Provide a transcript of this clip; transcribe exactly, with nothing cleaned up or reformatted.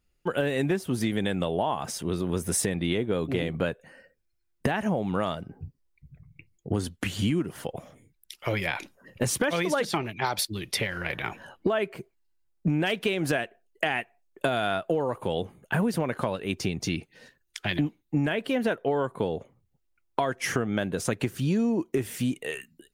and this was even in the loss, was was the San Diego game, but that home run was beautiful. Oh, yeah. Especially oh, he's like, just on an absolute tear right now. Like night games at, at uh, Oracle. I always want to call it A T and T. I know. N- night games at Oracle are tremendous. Like if you, if you,